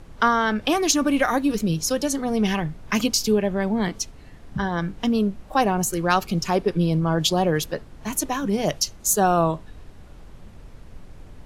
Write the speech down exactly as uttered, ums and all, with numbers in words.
Um, and there's nobody to argue with me, so it doesn't really matter. I get to do whatever I want. Um, I mean, quite honestly, Ralph can type at me in large letters, but that's about it. So